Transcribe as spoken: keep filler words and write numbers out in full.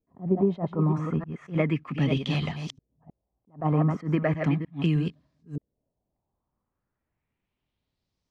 avait déjà commencé, et la découpe avec elle. La baleine se débattant, et eux,